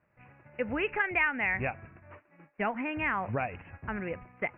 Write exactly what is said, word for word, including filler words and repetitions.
If we come down there, yeah. don't hang out, right. I'm going to be upset.